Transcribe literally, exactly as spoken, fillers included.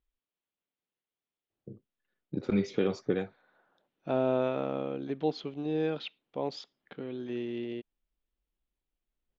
de ton expérience scolaire? Euh, les bons souvenirs, je pense que les